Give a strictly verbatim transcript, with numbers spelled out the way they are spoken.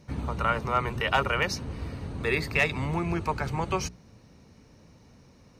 otra vez nuevamente al revés, veréis que hay muy muy pocas motos